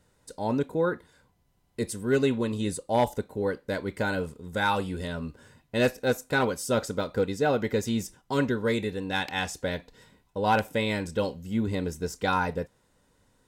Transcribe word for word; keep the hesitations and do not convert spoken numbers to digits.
on the court. It's really when he is off the court that we kind of value him. And that's that's kind of what sucks about Cody Zeller, because he's underrated in that aspect. A lot of fans don't view him as this guy that